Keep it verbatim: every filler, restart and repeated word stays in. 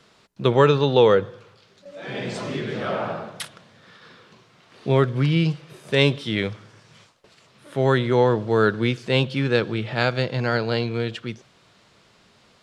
The word of the Lord. Thanks be to God. Lord, we thank you for your word. We thank you that we have it in our language. We